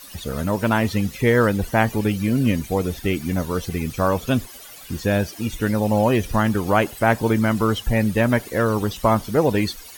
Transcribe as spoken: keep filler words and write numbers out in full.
officer, an organizing chair in the faculty union for the State University in Charleston. He says Eastern Illinois is trying to right faculty members' pandemic-era responsibilities